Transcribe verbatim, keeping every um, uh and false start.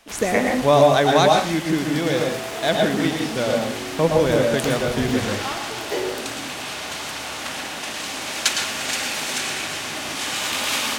there? Well, well I, I watch you two do it every week, so hopefully I'll pick up a few things.